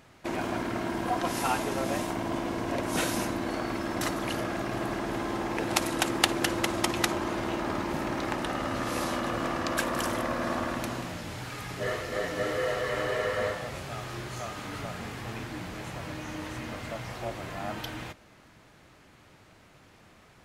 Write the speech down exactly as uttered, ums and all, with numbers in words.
có mặt thà cho nó đấy.